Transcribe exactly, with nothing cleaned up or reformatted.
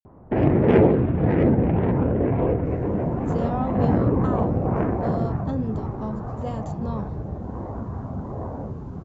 There will a end of that now.